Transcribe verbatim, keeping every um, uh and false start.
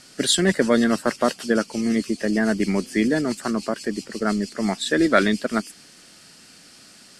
Persone che vogliono far parte della community italiana di Mozilla e non fanno parte di programmi promossi a livello internazionale.